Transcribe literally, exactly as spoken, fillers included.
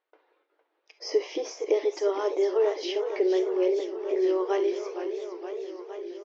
Ce fils héritera des relations que Manuel lui aura laissées.